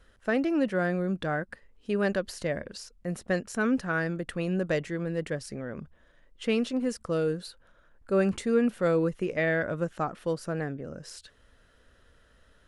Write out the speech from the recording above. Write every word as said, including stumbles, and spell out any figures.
Finding the drawing room dark, he went upstairs and spent some time between the bedroom and the dressing room, changing his clothes, going to and fro with the air of a thoughtful somnambulist.